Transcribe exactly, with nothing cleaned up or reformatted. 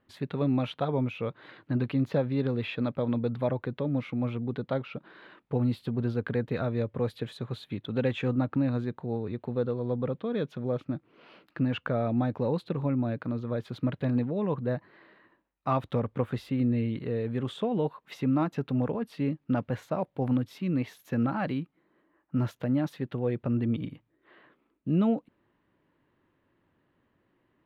світовим масштабом, що не до кінця вірили, що, напевно, би два роки тому, що може бути так, що повністю буде закритий авіапростір всього світу. До речі, одна книга, з яку, яку видала лабораторія, це, власне, книжка Майкла Остергольма, яка називається «Смертельний ворог», де автор, професійний вірусолог, в сімнадцятому році написав повноцінний сценарій настання світової пандемії. Ну,